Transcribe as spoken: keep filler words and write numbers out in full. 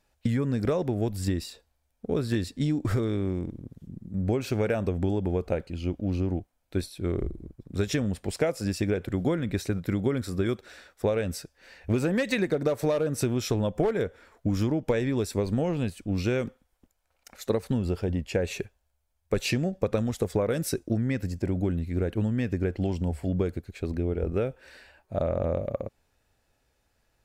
и он играл бы вот здесь. Вот здесь. И э, больше вариантов было бы в атаке у Жиру. То есть э, зачем ему спускаться, здесь играть треугольник, если этот треугольник создает Флоренци. Вы заметили, когда Флоренци вышел на поле, у Жиру появилась возможность уже в штрафную заходить чаще. Почему? Потому что Флоренци умеет эти треугольники играть. Он умеет играть ложного фулбека, как сейчас говорят, да.